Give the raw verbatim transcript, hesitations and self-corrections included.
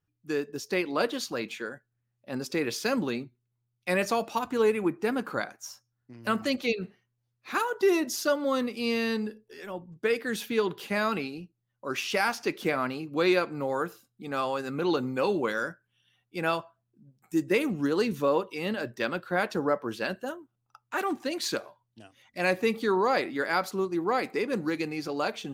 the, the state legislature and the state assembly, and it's all populated with Democrats. Mm-hmm. And I'm thinking, how did someone in, you know, Bakersfield County or Shasta County, way up north, you know, in the middle of nowhere, you know, did they really vote in a Democrat to represent them? I don't think so. No. And I think you're right. You're absolutely right. They've been rigging these elections